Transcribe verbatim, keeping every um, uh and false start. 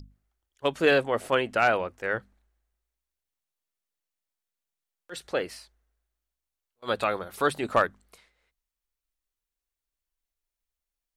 Hopefully they have more funny dialogue there. First place. What am I talking about? First new card.